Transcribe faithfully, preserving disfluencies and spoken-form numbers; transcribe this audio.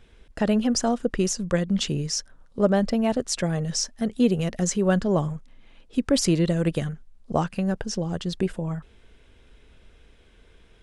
cutting himself a piece of bread and cheese, lamenting at its dryness, and eating it as he went along, he proceeded out again, locking up his lodge as before.